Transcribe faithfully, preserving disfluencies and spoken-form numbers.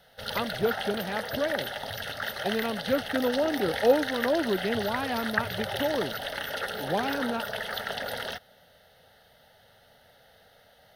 I'm just going to have prayer. And then I'm just going to wonder over and over again why I'm not victorious. Why I'm not